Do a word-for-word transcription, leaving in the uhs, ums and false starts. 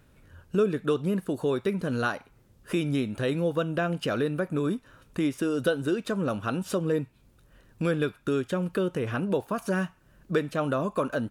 Lôi Lực đột nhiên phục hồi tinh thần lại. Khi nhìn thấy Ngô Vân đang trèo lên vách núi, thì sự giận dữ trong lòng hắn xông lên. Nguyên lực từ trong cơ thể hắn bộc phát ra, bên trong đó còn ẩn